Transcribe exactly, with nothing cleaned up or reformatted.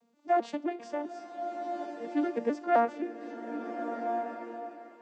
That should make sense if you look at this graph here.